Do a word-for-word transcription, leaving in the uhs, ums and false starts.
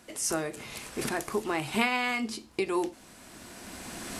So if I put my hand, it'll